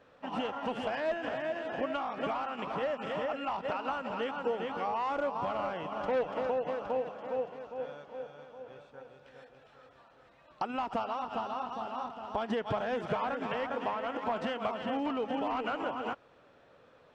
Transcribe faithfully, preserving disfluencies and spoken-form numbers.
ये तुफैल गुनाहगारन के अल्लाह ताला नेकोकार बनाए थो अल्लाह ताला पंजे परहेजगारन नेक मानन पंजे मकबूल मानन।